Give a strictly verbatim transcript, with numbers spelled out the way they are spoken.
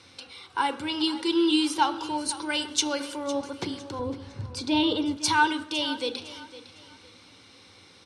I bring you good news that will cause great joy for all the people. Today in the town of David,